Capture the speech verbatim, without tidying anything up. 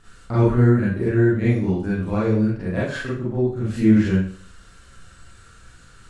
outer and inner mingled in violent, inextricable confusion.